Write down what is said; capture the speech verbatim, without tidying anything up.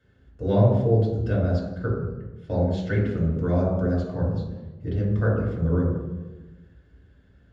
The long folds of the damask curtain, falling straight from the broad brass cornice, hid him partly from the room.